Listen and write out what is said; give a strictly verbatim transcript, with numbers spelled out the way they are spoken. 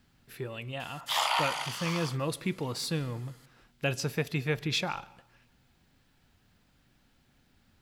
feeling, yeah. But the thing is, most people assume that it's a fifty-fifty shot.